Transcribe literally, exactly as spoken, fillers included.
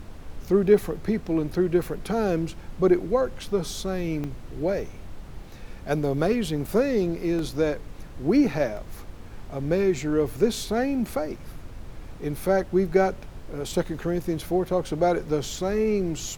through different people and through different times, but it works the same way. And the amazing thing is that we have a measure of this same faith. In fact, we've got, uh, Second Corinthians four talks about it, the same